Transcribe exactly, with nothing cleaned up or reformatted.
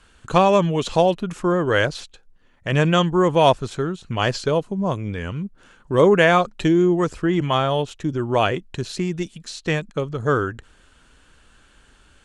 The column was halted for a rest, and a number of officers, myself among them, rode out two or three miles to the right to see the extent of the herd.